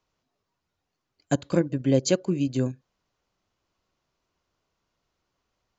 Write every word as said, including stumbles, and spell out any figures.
Открой библиотеку видео.